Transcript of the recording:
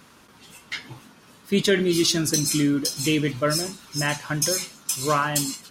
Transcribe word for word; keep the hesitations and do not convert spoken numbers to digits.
Featured musicians include David Berman, Matt Hunter, Ryan